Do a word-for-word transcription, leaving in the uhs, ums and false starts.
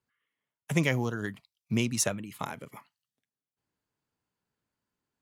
I think I ordered maybe seventy-five of them.